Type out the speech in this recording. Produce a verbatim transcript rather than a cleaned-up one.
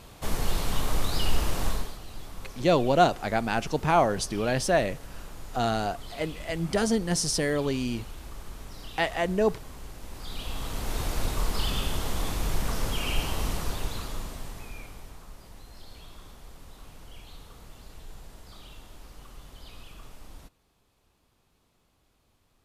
Yo, what up? I got magical powers. Do what I say. Uh, and, and doesn't necessarily... At, at no...